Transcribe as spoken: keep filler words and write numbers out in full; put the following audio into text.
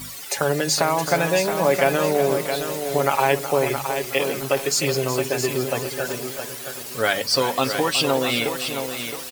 tournament style kind of thing. Like I know, like I know when I played, it, like the season always ended with like a tournament. Right. So unfortunately.